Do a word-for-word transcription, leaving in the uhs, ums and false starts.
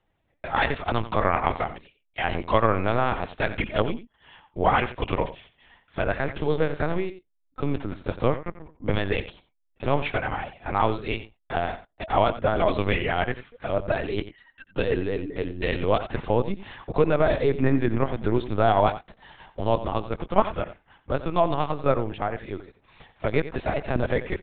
عارف انا مقرر عاوز اعمل ايه، يعني مقرر ان انا هسترجل قوي وعارف قدراتي. فدخلت اولى ثانوي قمه الاستهتار بمزاجي، اللي هو مش فارقه معايا انا عاوز ايه، اودع العزوبيه، عارف اودع الايه ال ال ال الوقت الفاضي. وكنا بقى ايه بننزل نروح الدروس نضيع وقت ونقعد نهزر، كنت بحضر بس نقعد نهزر ومش عارف ايه وكده. فجبت ساعتها انا فاكر